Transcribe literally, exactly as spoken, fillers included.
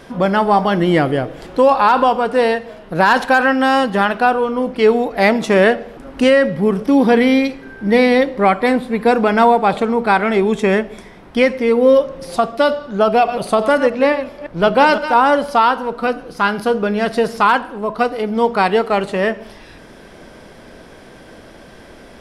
બનાવવામાં નહીં આવ્યા। તો આ બાબતે રાજકારણના જાણકારોનું કહેવું એમ છે કે ભૂર્તુહરીને પ્રોટેમ સ્પીકર બનાવવા પાછળનું કારણ એવું છે કે તેઓ સતત લગા સતત એટલે લગાતાર સાત વખત સાંસદ બન્યા છે, સાત વખત એમનો કાર્યકાળ છે।